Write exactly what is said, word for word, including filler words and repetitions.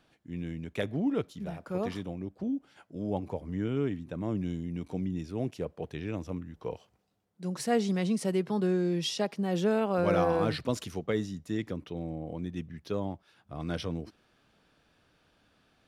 une, une cagoule qui va D'accord. protéger dans le cou, ou encore mieux, évidemment, une, une combinaison qui va protéger l'ensemble du corps. Donc ça, j'imagine que ça dépend de chaque nageur. euh, Voilà, hein, je pense qu'il ne faut pas hésiter quand on, on est débutant en nageant.